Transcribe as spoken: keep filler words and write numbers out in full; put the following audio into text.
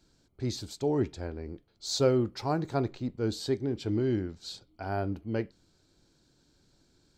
piece of storytelling. So trying to kind of keep those signature moves and make